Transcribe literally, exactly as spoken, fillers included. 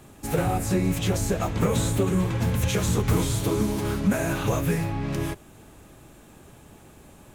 Ztrácejí v čase a prostoru, v časoprostoru mé hlavy.